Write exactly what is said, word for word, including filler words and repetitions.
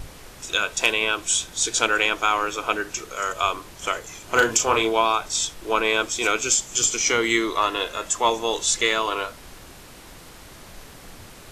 uh, ten amps, six hundred amp hours, one hundred or um, sorry, one hundred twenty watts, one amps. You know, just just to show you on a, a twelve volt scale and a